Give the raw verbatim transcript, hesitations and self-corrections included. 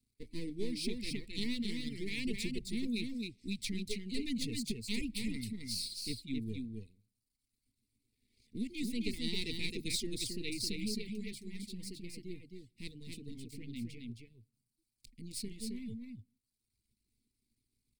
our worship of honor and gratitude to do, we, we turn to images, to icons, if you will. Wouldn't you think it odd if after the service today you say, hey, hey, guys, for lunch? And I said, yeah, I do. Having lunch with an old friend named Joe. And you said, oh, wow.